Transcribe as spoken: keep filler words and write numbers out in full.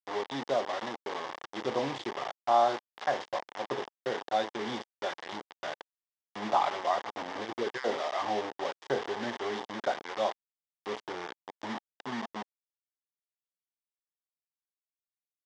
我弟在玩那个一个东西吧，他太爽，他不懂事儿，他就一直在一直在能打着玩，可能没个劲儿了。然后我确实那时候已经感觉到，就是嗯嗯